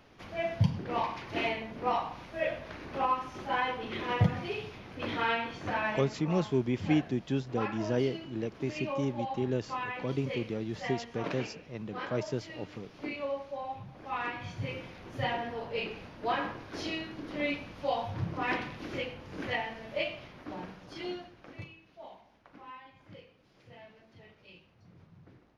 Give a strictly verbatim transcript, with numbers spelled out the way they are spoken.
Flip, rock, and rock. Flip, cross, side, behind, ready? Behind, side, consumers cross, will be free to choose the desired electricity retailers according to their usage patterns and the prices offered. three, four, five, six, seven, eight. one, two, three, four, five, six, seven, eight. one, two,